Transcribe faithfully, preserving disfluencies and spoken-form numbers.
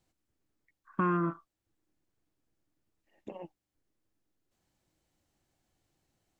हाँ।